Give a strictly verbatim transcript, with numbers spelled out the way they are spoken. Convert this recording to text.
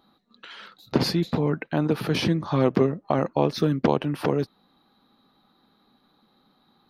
The seaport and the fishing harbour are also important for its